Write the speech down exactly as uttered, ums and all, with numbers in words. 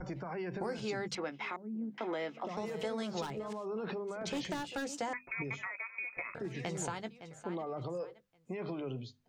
We're here to empower you to live a fulfilling life. Take that first step and sign up and sign up.